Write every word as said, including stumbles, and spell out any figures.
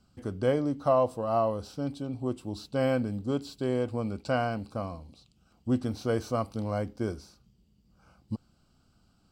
Make a daily call for our ascension, which will stand in good stead when the time comes. We can say something like this.